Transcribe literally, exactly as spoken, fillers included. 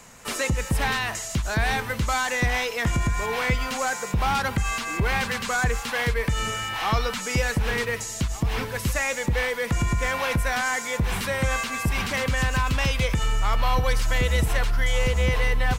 Sick of tired of everybody hating, but when you at the bottom, you everybody's favorite. All the B S ladies, you can save it, baby. Can't wait till I get to say F U C K, man, I made it. I'm always faded, self-created, and never